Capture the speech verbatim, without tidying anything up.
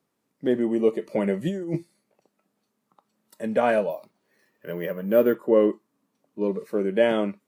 maybe we look at point of view and dialogue. And then we have another quote a little bit further down.